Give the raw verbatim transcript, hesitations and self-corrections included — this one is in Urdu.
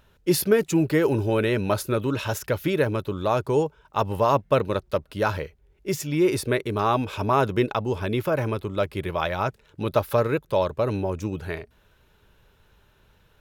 اس میں چونکہ انہوں نے مسند الحصکفیؒ کو ابواب پر مرتب کیا ہے اس لیے اس میں امام حماد بن ابو حنیفہؒ کی روایات متفرق طور پر موجود ہیں۔